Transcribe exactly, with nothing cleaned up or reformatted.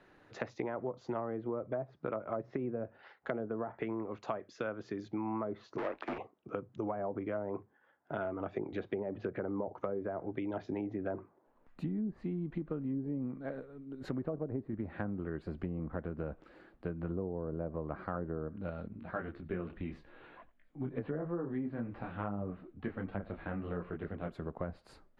testing out what scenarios work best, but I, I see the kind of the wrapping of type services most likely the, the way I'll be going. Um, and I think just being able to kind of mock those out will be nice and easy then. Do you see people using, uh, so we talked about H T T P handlers as being part of the, the, the lower level, the harder, uh, harder to build piece. Is there ever a reason to have different types of handler for different types of requests?